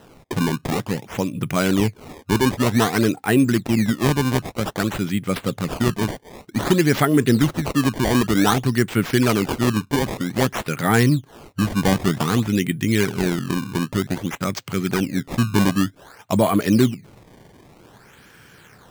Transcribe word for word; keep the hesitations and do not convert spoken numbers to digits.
Kommentator von The Pioneer, wird uns nochmal einen Einblick geben, wie er denn jetzt das Ganze sieht, was da passiert ist. Ich finde, wir fangen mit dem wichtigsten Gipfel an, mit dem NATO-Gipfel. Finnland und Schweden durften jetzt rein, müssen dafür wahnsinnige Dinge äh, dem, dem türkischen Staatspräsidenten zubilligen, aber am Ende